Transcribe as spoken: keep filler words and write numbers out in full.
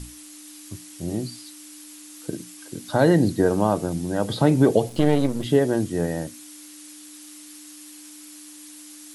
Deniz. K- Karadeniz diyorum abi ben bunu. Ya bu sanki bir ot yemeği gibi bir şeye benziyor yani.